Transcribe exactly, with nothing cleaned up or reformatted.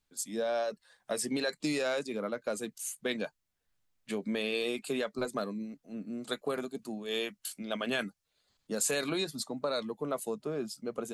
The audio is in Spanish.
universidad, hacer mil actividades, llegar a la casa y pf, venga, yo me quería plasmar un, un- un recuerdo que tuve pf, en la mañana y hacerlo y después compararlo con la foto es, me parece